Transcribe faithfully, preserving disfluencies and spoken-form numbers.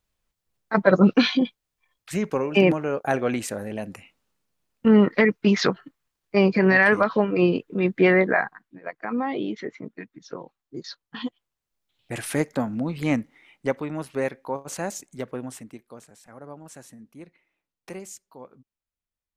Ah, perdón. Sí, por Eh, último, lo- algo liso, adelante. mm, el piso. En general Ok, bajo mi, mi pie de la, de la cama y se siente el piso liso. perfecto, muy bien. Ya pudimos ver cosas, ya podemos sentir cosas. Ahora vamos a sentir tres cosas.